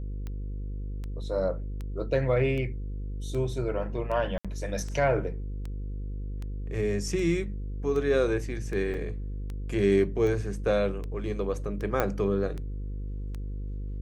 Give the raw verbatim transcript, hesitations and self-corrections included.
O sea, lo tengo ahí sucio durante un año, aunque se me escalde. Eh, sí, podría decirse que puedes estar oliendo bastante mal todo el año.